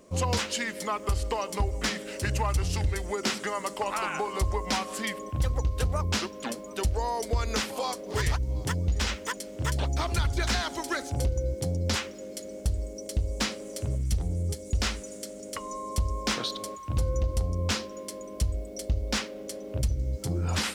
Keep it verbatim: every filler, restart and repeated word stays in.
Told Chief not to start no beef. He tried to shoot me with his gun. I caught ah. the bullet with my teeth. The, the, the, the wrong one to fuck with. I'm not your average. Crystal.